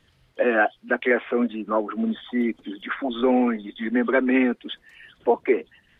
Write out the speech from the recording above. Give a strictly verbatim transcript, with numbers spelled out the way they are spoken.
é, da criação de novos municípios, de fusões, de desmembramentos. Por quê?